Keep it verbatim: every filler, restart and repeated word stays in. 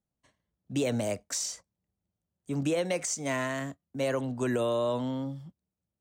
B M X. Yung B M X niya, merong gulong